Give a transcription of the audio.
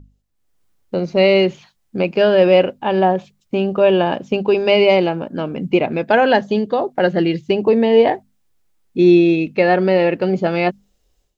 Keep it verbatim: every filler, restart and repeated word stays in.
Entonces, me quedo de ver a las cinco de la, cinco y media de la, ma- no, mentira, me paro a las cinco para salir cinco y media y quedarme de ver con mis amigas